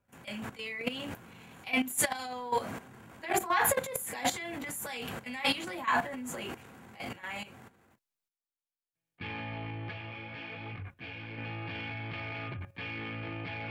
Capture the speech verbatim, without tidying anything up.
in theory. And so there's lots of discussion, just like, and that usually happens like at night.